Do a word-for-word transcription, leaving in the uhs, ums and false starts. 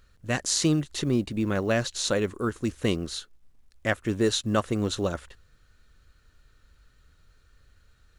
That seemed to me to be my last sight of earthly things. After this nothing was left.